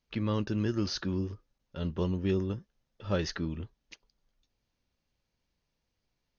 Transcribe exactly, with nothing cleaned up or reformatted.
Rocky Mountain Middle School and Bonneville High School.